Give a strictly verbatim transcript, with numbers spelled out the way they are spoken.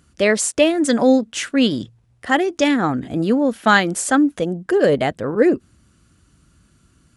There stands an old tree. Cut it down, and you will find something good at the root.